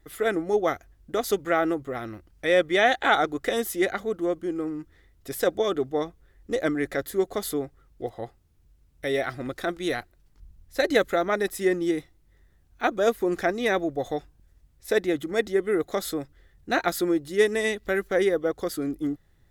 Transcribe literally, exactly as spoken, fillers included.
frɛ no mowa dɔso bra no bra no. Ɛyɛ beae a agokansie ahodoɔ binom te sɛ bɔɔdobɔ ne mmirikatuo kɔ so wɔ hɔ. Ɛyɛ ahomeka bea. Sɛdeɛ prama no teɛ nie, abɛɛfo nkanea bobɔ hɔ. Sɛdeɛ dwumadie bi rekɔ so na asomdwie ne pɛrepɛyɛ bɛkɔ so